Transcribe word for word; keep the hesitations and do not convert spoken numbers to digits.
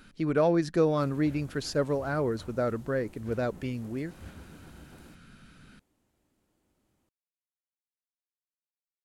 He would always go on reading for several hours without a break and without being weary.